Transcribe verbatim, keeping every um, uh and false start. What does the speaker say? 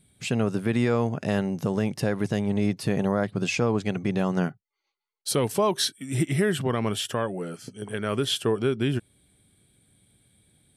of the video, and the link to everything you need to interact with the show is going to be down there. So, folks, here's what I'm going to start with. And now this story, these are